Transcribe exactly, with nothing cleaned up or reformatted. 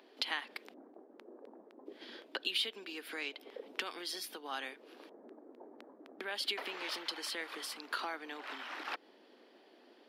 tack. But you shouldn't be afraid. Don't resist the water. Thrust your fingers into the surface and carve an opening.